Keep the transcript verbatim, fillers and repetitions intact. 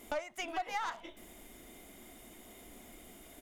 เฮ้ยจริงปะเนี่ย